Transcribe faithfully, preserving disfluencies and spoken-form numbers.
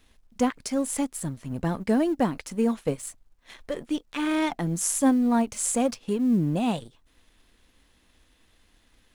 Dactyl said something about going back to the office, but the air and sunlight said him nay.